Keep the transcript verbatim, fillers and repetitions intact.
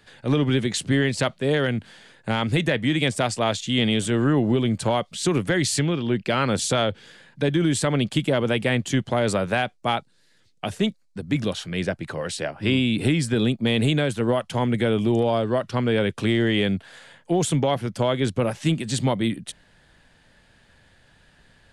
a little bit of experience up there. And um, he debuted against us last year, and he was a real willing type, sort of very similar to Luke Garner. So they do lose someone in kick-out, but they gain two players like that. But I think the big loss for me is Api Koroisau. He He's the link man. He knows the right time to go to Luai, right time to go to Cleary, and awesome buy for the Tigers, but I think it just might be